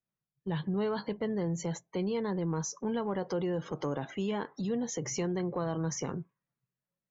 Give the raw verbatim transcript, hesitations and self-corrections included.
Las nuevas dependencias tenían además un laboratorio de fotografía y una sección de encuadernación.